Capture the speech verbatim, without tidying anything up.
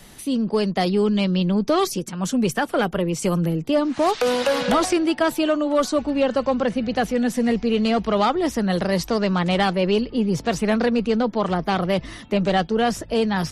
cincuenta y un minutos y echamos un vistazo a la previsión del tiempo. Nos indica cielo nuboso cubierto con precipitaciones en el Pirineo probables, en el resto de manera débil y dispersa. Irán remitiendo por la tarde. Temperaturas en